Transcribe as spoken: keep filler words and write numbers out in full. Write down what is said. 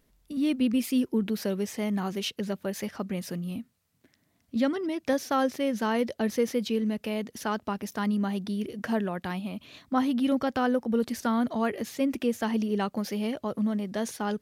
ये BBC Urdu service है। नाजिश ज़फ़र से ख़बरें सुनिए। यमन में दस साल से ज़ायद अरसे से जेल में कैद सात पाकिस्तानी माहीगीर घर लौट आए हैं। माहीगीरों का ताल्लुक बलूचिस्तान और सिंध के साहली इलाकों से है और उन्होंने दस साल